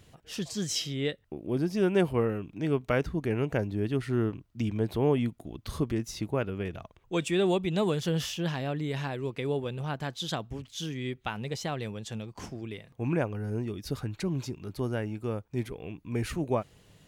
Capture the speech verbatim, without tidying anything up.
是志奇。我就记得那会儿那个白兔给人感觉就是里面总有一股特别奇怪的味道。我觉得我比那纹身师还要厉害，如果给我纹的话，他至少不至于把那个笑脸纹成了个哭脸。我们两个人有一次很正经的坐在一个那种美术馆，